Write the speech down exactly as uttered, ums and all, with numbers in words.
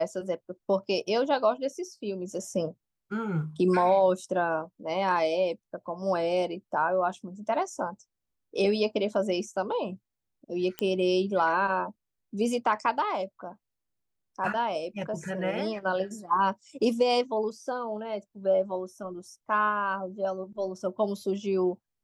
essas épocas, porque eu já gosto desses filmes, assim, Hum. que mostra, né, a época, como era e tal, eu acho muito interessante. Eu ia querer fazer isso também. Eu ia querer ir lá, visitar cada época, cada época, Época, né? assim, analisar e ver a evolução, né? Tipo, ver a evolução dos carros, ver a evolução, como surgiu